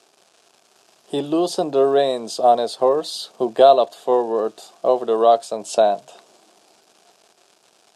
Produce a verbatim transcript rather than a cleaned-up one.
He loosened the reins on his horse, who galloped forward over the rocks and sand.